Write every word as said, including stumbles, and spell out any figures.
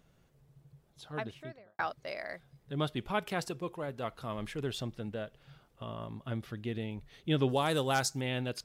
It's hard I'm to sure think. They're out there. There must be podcast at book riot dot com. I'm sure there's something that um, I'm forgetting. You know, the Why the Last Man, that's